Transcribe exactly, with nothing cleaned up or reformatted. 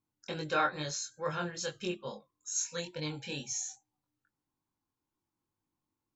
In the darkness were hundreds of people sleeping in peace.